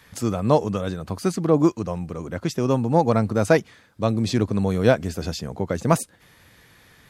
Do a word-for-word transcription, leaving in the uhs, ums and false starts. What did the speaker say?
通談のうどらじの特設ブログ、うどんブログ略してうどん部もご覧ください。番組収録の模様やゲスト写真を公開してます。